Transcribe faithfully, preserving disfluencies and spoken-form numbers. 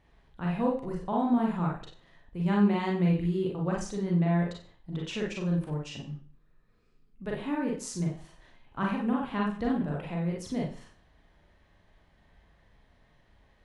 I hope with all my heart the young man may be a Weston in merit and a Churchill in fortune. But Harriet Smith, I have not half done about Harriet Smith.